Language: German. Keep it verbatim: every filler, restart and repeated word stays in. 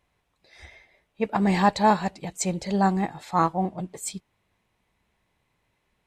Hebamme Hertha hat jahrzehntelange Erfahrung und sieht